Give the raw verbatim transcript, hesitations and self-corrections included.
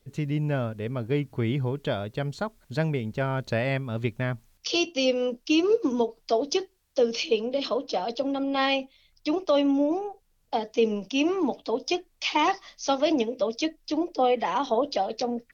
Citydiner để mà gây quỹ hỗ trợ chăm sóc răng miệng cho trẻ em ở Việt Nam? Khi tìm kiếm một tổ chức từ thiện để hỗ trợ trong năm nay, chúng tôi muốn à, tìm kiếm một tổ chức khác so với những tổ chức chúng tôi đã hỗ trợ trong